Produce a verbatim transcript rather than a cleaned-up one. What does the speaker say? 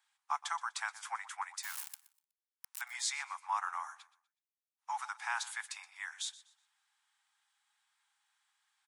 October tenth, twenty twenty-two. The Museum of Modern Art. Over the past fifteen years,